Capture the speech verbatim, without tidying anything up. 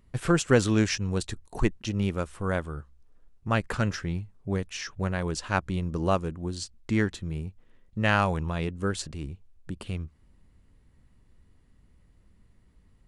My first resolution was to quit Geneva forever. My country, which, when I was happy and beloved, was dear to me, now in my adversity became